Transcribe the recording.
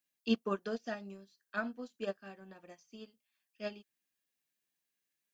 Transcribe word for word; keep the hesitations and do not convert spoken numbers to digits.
Y por dos años ambos viajaron a Brasil realizando giras.